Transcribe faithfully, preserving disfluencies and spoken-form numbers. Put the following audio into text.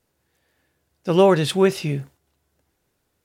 The Lord is with you.